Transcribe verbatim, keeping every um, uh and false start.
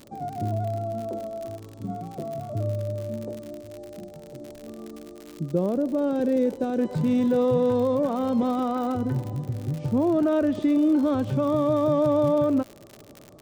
দরবারে তার ছিল আমার সোনার সিংহাসন।